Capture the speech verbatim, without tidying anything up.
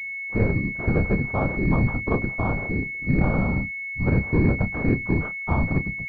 και η δεύτερη φάση, μάλλον στην πρώτη φάση, να βρεθεί μεταξύ τους άνθρωποι που